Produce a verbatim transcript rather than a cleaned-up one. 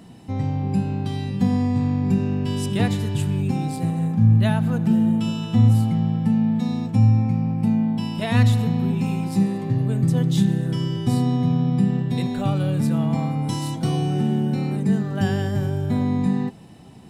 Sketch the trees and daffodils, catch the breeze and winter chills, in colors on the snowy winter land.